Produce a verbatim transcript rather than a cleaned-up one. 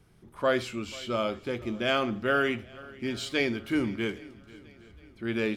Christ was uh, taken down and buried. He didn't stay in the tomb, did he? Three days